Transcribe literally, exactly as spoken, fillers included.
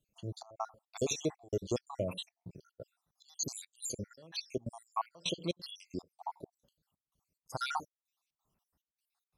خیلی موضوع فرش میده سنش که مفهوم شکل چیه